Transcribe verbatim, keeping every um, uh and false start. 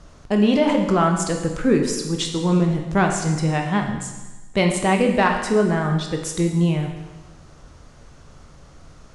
Anita had glanced at the proofs which the woman had thrust into her hands, then staggered back to a lounge that stood near.